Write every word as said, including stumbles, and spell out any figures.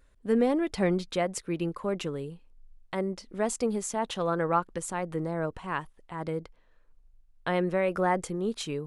The man returned Jed's greeting cordially, and, resting his satchel on a rock beside the narrow path, added, "I am very glad to meet you.